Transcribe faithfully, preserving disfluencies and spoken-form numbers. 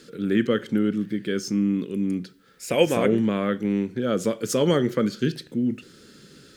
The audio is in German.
Leberknödel gegessen und Saumagen. Saumagen. Ja, Sa- Saumagen fand ich richtig gut.